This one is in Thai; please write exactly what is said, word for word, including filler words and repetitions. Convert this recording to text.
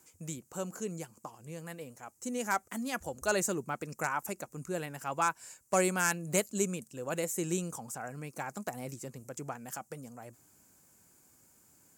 ดีดเพิ่มขึ้นอย่างต่อเนื่องนั่นเองครับที่นี่ครับอันเนี้ยผมก็เลยสรุปมาเป็นกราฟให้กับเพื่อนๆเลยนะครับว่าปริมาณ debt limit หรือว่า debt ceiling ของสหรัฐอเมริกาตั้งแต่ในอดีตจนถึงปัจจุบันนะครับเป็นอย่างไร